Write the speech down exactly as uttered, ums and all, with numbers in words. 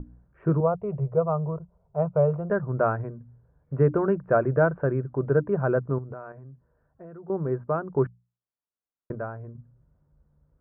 शुरूआती ढिग वांगुरु ऐं फहिलजंदड़ हूंदा आहिनि, जेतोणीकि जालीदार सरीर कुदरती हालत में हूंदा आहिनि ऐं रुॻो मेज़बान कोशिश कंदा आहिनि।